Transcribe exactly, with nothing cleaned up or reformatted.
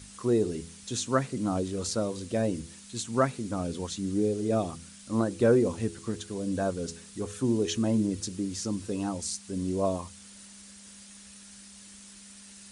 clearly. Just recognize yourselves again. Just recognize what you really are, and let go your hypocritical endeavors, your foolish mania to be something else than you are.